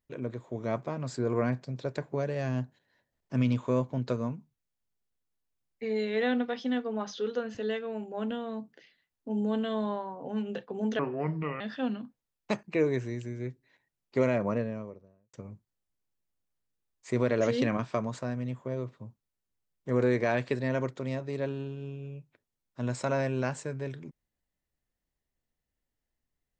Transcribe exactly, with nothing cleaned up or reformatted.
Lo lo que jugaba, no sé si alguna vez tú entraste a jugar a, a minijuegos punto com. Eh, era una página como azul donde salía como un mono, un mono, un, como un dragón, ¿no? ¿O no? Creo que sí, sí, sí. Qué buena memoria, no me acordaba de esto. Sí, pues era la página Sí, más famosa de minijuegos, pues. Yo recuerdo que cada vez que tenía la oportunidad de ir al, a la sala de enlaces del